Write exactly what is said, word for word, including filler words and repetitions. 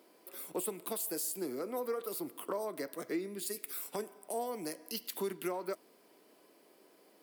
og som kaster snøen overalt, og som klager på høy musikk. Han aner ikke hvor bra det er.